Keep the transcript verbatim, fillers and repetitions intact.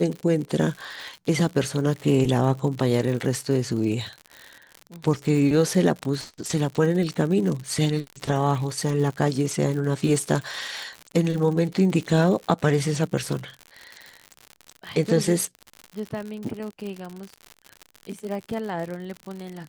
encuentra esa persona que la va a acompañar el resto de su vida. Porque Dios se la, puso, se la pone en el camino, sea en el trabajo, sea en la calle, sea en una fiesta. En el momento indicado aparece esa persona. Ay, Entonces, yo también creo que, digamos, ¿y será que al ladrón le ponen la